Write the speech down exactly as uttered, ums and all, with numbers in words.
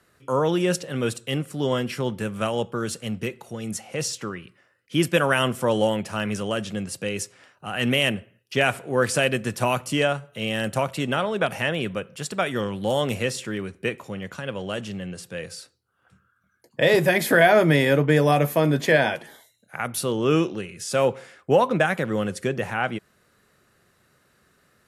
earliest and most influential developers in Bitcoin's history. He's been around for a long time. He's a legend in the space. Uh, and man, Jeff, we're excited to talk to you and talk to you not only about Hemi, but just about your long history with Bitcoin. You're kind of a legend in the space. Hey, thanks for having me. It'll be a lot of fun to chat. Absolutely. So welcome back, everyone. It's good to have you.